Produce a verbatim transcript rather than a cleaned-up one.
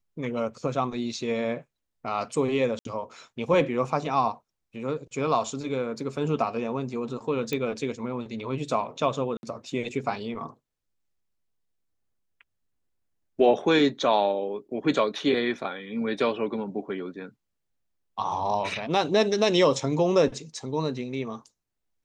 那个课上的一些啊、呃、作业的时候，你会比如发现啊、哦，比如说觉得老师这个这个分数打的有点问题，或者或者这个这个什么问题，你会去找教授或者找 T A 去反映吗？我会找我会找 T A 反映，因为教授根本不回邮件。哦，OK，那那那你有成功的成功的经历吗？